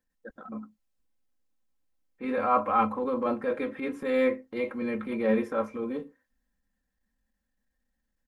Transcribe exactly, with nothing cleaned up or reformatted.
फिर आप आंखों को बंद करके फिर से एक मिनट की गहरी सांस लोगे।